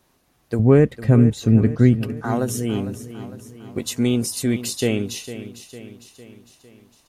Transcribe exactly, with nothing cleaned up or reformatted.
The word comes from the Greek "alazine", which means to exchange.